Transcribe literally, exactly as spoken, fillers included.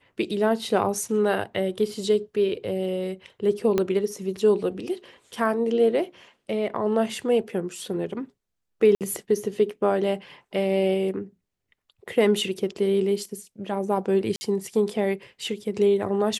Bir ilaçla aslında, eee, geçecek bir, eee, leke olabilir, sivilce olabilir. Kendileri, eee, anlaşma yapıyormuş sanırım. Belli spesifik böyle, emm, krem şirketleriyle, işte, s biraz daha böyle işin skincare şirketleriyle anlaşma